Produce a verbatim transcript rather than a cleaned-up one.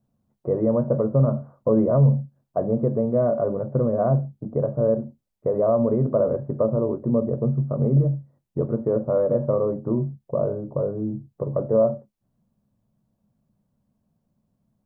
¿Qué digamos esta persona? O digamos, alguien que tenga alguna enfermedad y quiera saber qué día va a morir para ver si pasa los últimos días con su familia. Yo prefiero saber eso, bro. ¿Y tú? ¿Cuál, cuál, por cuál te vas?